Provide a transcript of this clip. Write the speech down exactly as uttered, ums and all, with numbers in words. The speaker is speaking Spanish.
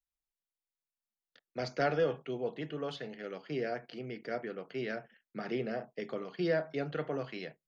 Más tarde obtuvo títulos en geología, química, biología marina, ecología y antropología.